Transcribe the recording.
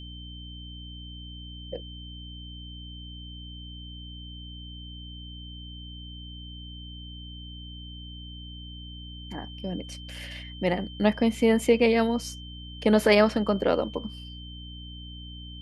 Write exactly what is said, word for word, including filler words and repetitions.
Ah, qué bonito. Mira, no es coincidencia que hayamos, que nos hayamos encontrado tampoco.